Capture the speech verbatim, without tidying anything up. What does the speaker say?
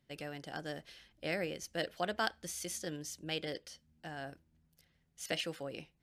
they go into other areas. But what about the systems made it uh, special for you?